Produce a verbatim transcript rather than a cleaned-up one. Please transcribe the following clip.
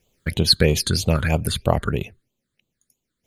Active space does not have this property.